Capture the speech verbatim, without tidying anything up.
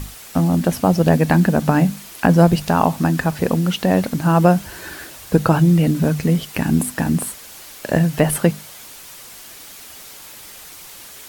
Das war so der Gedanke dabei. Also habe ich da auch meinen Kaffee umgestellt und habe begonnen, den wirklich ganz, ganz äh, wässrig